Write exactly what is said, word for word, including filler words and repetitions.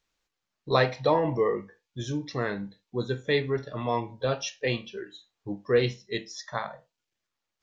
Like Domburg, Zoutland was a favorite among Dutch painters, who praised its sky.